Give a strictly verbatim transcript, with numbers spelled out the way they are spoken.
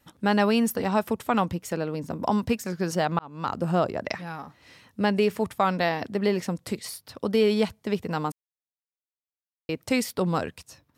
Men när Winston, jag hör fortfarande om Pixel eller Winston. Om Pixel skulle säga mamma, då hör jag det. Ja. Men det är fortfarande, det blir liksom tyst. Och det är jätteviktigt när man är tyst och mörkt.